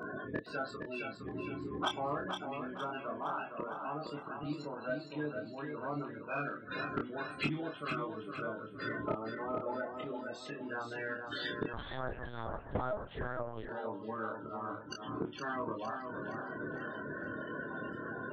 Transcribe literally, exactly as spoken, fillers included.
excessively hard. I mean, we run it a lot, but honestly, for diesel, that's good. The more you run them, the better. The more fuel turnover is better. Uh, you don't have all that fuel that's sitting down there. You know, and uh, pilot turnover is all where we turn over a lot.